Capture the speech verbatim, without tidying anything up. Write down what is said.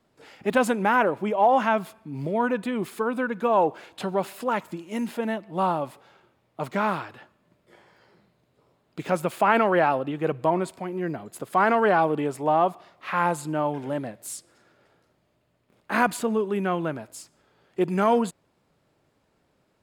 It doesn't matter. We all have more to do, further to go, to reflect the infinite love of God. Because the final reality, you get a bonus point in your notes, the final reality is love has no limits. Absolutely no limits. It knows